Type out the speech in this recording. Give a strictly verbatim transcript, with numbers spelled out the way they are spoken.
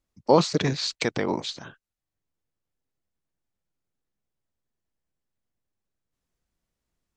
Postres, ¿qué te gusta?